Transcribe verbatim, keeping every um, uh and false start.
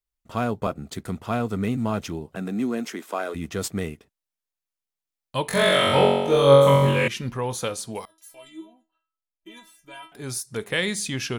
Compile button to compile the main module and the new entry file you just made. Okay, I hope the compilation process worked for you. If that is the case, you should